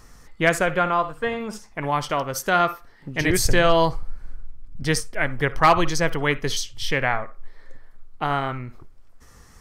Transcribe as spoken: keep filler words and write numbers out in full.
Yes, I've done all the things and watched all the stuff, and Juicing. It's still just, I'm going to probably just have to wait this shit out. Um,